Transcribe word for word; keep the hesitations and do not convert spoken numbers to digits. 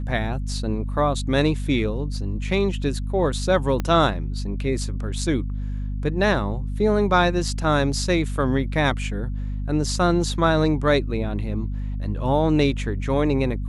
paths and crossed many fields and changed his course several times in case of pursuit, but now, feeling by this time safe from recapture, and the sun smiling brightly on him, and all nature joining in a